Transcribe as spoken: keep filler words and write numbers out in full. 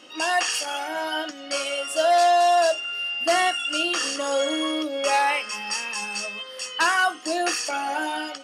My time is up. Let me know right now. I will find